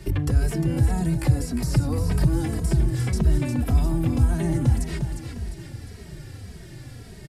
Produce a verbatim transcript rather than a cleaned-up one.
It doesn't matter cause I'm so content, spending all my nights